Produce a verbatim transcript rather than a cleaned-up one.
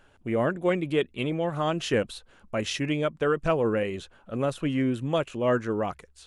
We aren't going to get any more Han ships by shooting up their repeller rays unless we use much larger rockets.